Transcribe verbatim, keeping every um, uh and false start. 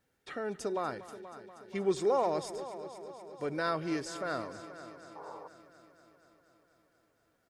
turned to life. He was lost, but now he is found.